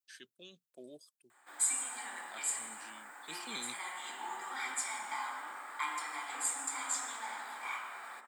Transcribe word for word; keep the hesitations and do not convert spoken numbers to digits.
tipo um porto, assim, de... Enfim,